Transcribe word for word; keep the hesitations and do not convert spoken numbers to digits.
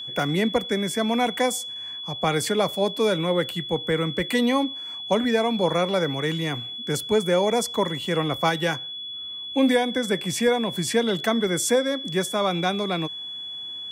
También pertenece a Monarcas. Apareció la foto del nuevo equipo, pero en pequeño olvidaron borrar la de Morelia. Después de horas corrigieron la falla. Un día antes de que hicieran oficial el cambio de sede, ya estaban dando la noticia.